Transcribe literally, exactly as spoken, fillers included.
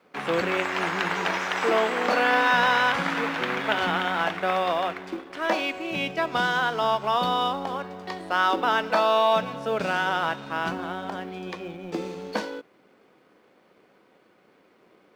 สุรินทร์หลงรักบ้านดอนให้พี่จะมาหลอกล้อนสาวบ้านดอนสุราษฎร์ธานี